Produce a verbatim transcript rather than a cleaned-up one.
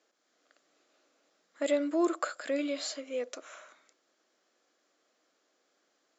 оренбург крылья советов